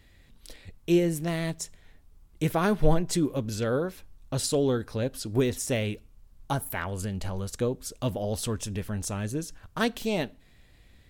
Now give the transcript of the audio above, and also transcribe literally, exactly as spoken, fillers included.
is that if I want to observe a solar eclipse with, say, a thousand telescopes of all sorts of different sizes, I can't